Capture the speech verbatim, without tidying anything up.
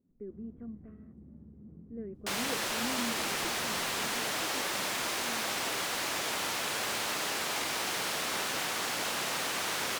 Từ bi trong ta, lời quán niệm của